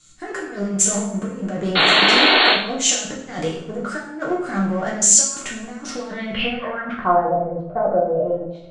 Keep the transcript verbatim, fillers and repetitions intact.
Hunker really insult Bree by being fifteen, bold, sharp, and nutty, with a crown that will crumble and a soft, mouth-watering pale orange collar when it is properly aged.